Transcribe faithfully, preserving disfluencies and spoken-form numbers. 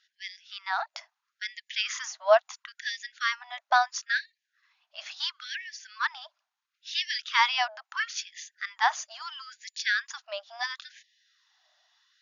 Will he not, when the place is worth two thousand five hundred pounds now? If he borrows the money, he will carry out the purchase, and thus you lose the chance of making a little.